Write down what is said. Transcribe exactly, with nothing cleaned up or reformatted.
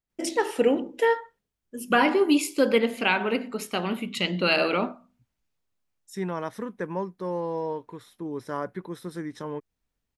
Invece la frutta, sbaglio, ho visto delle fragole che costavano sui cento euro. Sì, no, la frutta è molto costosa, è più costosa diciamo